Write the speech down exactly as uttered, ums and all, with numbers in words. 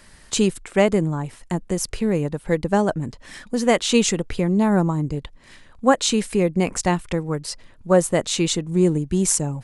Chief dread in life at this period of her development was that she should appear narrow-minded. What she feared next afterwards was that she should really be so.